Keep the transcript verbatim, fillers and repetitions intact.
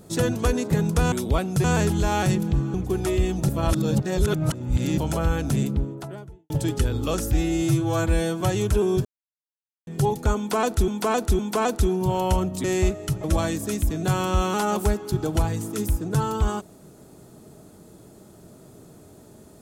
Money can buy one day life. Name follow jealousy for money. To jealousy, whatever you do. We'll come back to back to back to haunt you. The wise is enough. Wait to the wise is enough.